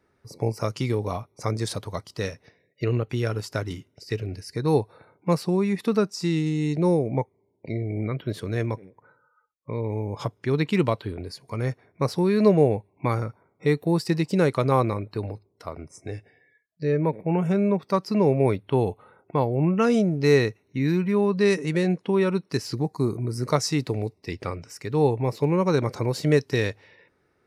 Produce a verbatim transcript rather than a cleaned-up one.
スポンサー企業がさんじゅっしゃとか来ていろんな ピーアール したりしてるんですけど、まあそういう人たちの、まあ、うん、なんて言うんでしょうね、まあ、うん、発表できる場というんでしょうかね。まあそういうのも、まあ並行してできないかななんて思ったんですね。で、まあこの辺のふたつの思いと、まあオンラインで有料でイベントをやるってすごく難しいと思っていたんですけど、まあその中でまあ楽しめて、